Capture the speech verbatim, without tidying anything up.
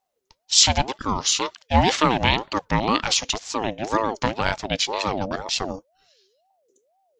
Sede di corso è un riferimento per le associazioni di volontariato di Cinisello Grosolo.